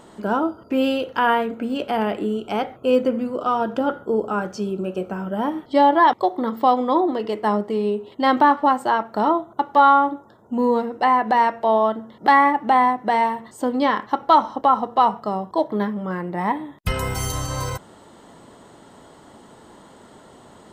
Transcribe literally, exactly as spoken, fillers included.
Go B I B L E at A W R dot org mấy cái tàu đó. Do đó cúc là phong nốt mấy cái tàu thì làm ba WhatsApp có upon mùa ba ba pon ba ba ba sống nhà hấp bò hấp bò hấp bò có cúc nàng màn ra.